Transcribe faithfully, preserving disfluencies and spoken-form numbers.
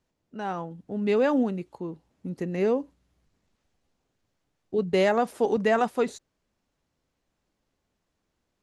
Não, o meu é único, entendeu? O dela, fo- o dela foi.